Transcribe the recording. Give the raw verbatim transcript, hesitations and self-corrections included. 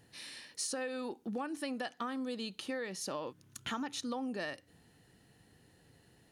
So one thing that I'm really curious of, how much longer